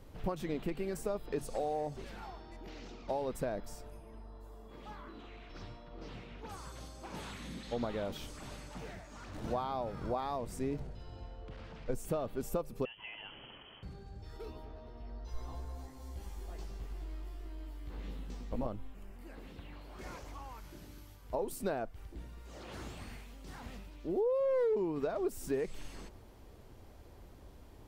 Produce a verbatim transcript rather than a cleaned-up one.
punching and kicking and stuff, it's all all attacks. Oh my gosh. Wow, wow, see? It's tough. It's tough to play. Come on. Oh snap. Woo, that was sick.